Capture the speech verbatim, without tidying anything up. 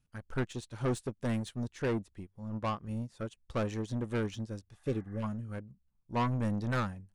I purchased a host of things from the tradespeople, and bought me such pleasures and diversions as befitted one who had long been denied.